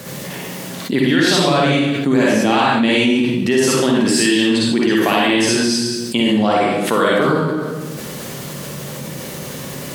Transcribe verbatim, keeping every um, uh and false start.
If you're somebody who has not made disciplined decisions with your finances in like forever,